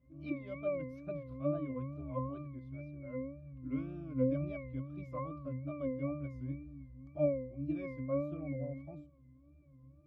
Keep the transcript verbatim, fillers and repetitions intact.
Il n'y a pas de médecin du travail au rectorat pour l'éducation nationale. Le, la dernière qui a pris sa retraite n'a pas été remplacée. Bon, on me dirait, c'est pas le seul endroit en France